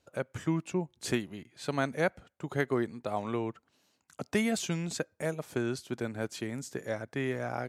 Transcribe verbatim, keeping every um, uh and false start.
af Pluto T V, som er en app, du kan gå ind og downloade. Og det, jeg synes er allerfedest ved den her tjeneste, er, det er